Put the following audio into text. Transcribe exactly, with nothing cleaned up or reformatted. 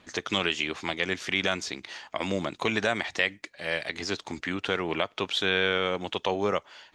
التكنولوجي وفي مجال الفريلانسنج عموما، كل ده محتاج آه، اجهزه كمبيوتر ولابتوبس آه، متطوره.